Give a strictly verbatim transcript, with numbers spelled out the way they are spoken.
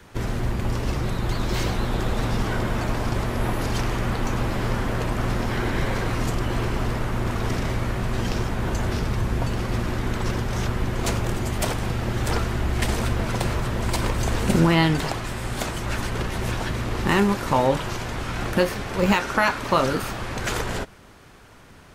Wind. And we're cold because we have crap clothes.